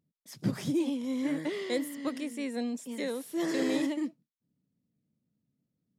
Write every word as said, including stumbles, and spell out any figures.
Spooky. It's spooky season still yes. to me.